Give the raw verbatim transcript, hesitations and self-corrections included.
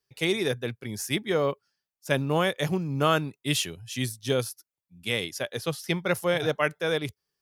Katie desde el principio, o sea, no es, es un non-issue. She's just gay. O sea, eso siempre fue de parte de la historia.